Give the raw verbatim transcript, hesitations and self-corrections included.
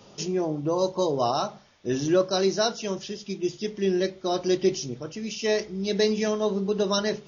dookoła z lokalizacją wszystkich dyscyplin lekkoatletycznych. Oczywiście nie będzie ono wybudowane w